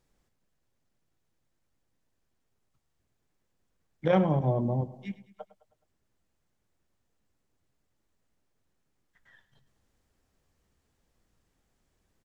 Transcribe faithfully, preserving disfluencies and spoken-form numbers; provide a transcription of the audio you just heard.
لا، ما ما هو في.